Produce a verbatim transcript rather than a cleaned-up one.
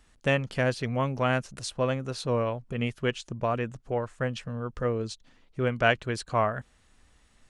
Then, casting one glance at the swelling of the soil, beneath which the body of the poor Frenchman reposed, he went back to his car.